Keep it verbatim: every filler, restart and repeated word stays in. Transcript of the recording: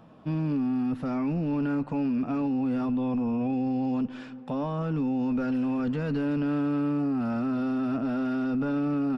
ينفعونكم أو يضرون قالوا بل وجدنا آباءنا